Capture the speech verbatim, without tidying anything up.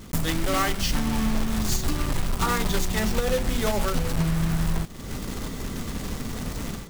thing that I choose. I just can't let it be over.